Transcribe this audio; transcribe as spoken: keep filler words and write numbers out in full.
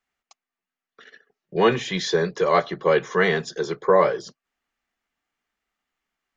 One she sent to occupied France as a prize.